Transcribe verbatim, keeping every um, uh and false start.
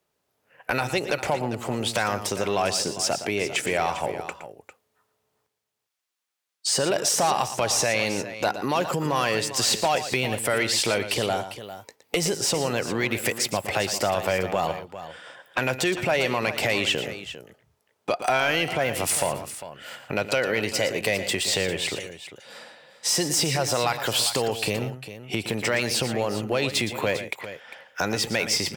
And I think the problem comes down to the license that B H V R hold. So let's start off by saying that Michael Myers, despite being a very slow killer, isn't someone that really fits my playstyle very well. And I do play him on occasion, but I only play him for fun, and I don't really take the game too seriously. Since he has a lack of stalking, he can drain someone way too quick, and this makes his